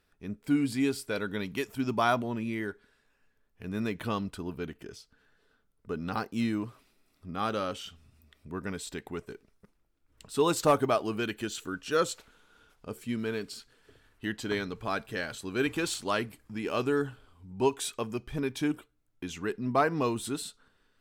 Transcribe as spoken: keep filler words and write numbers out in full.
enthusiasts that are going to get through the Bible in a year, and then they come to Leviticus. But not you, not us. We're going to stick with it. So let's talk about Leviticus for just a few minutes here today on the podcast. Leviticus, like the other books of the Pentateuch, is written by Moses.